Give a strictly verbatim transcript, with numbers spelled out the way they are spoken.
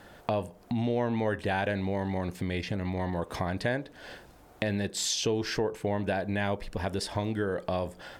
of more and more data and more and more information and more and more content. And it's so short form that now people have this hunger of